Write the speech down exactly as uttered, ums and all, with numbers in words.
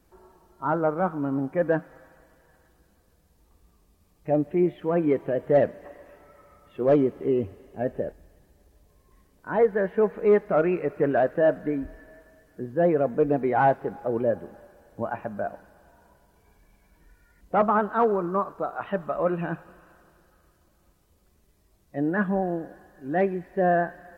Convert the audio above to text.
على الرغم من كده كان في شوية عتاب. شوية ايه؟ عتاب. عايز اشوف ايه طريقة العتاب دي، ازاي ربنا بيعاتب اولاده واحبائه. طبعا اول نقطة احب اقولها انه ليس